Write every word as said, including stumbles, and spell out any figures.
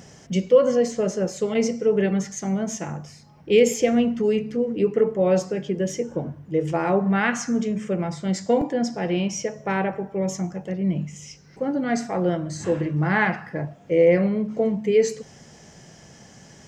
de todas as suas ações e programas que são lançados. Esse é o intuito e o propósito aqui da SECOM, levar o máximo de informações com transparência para a população catarinense. Quando nós falamos sobre marca, é um contexto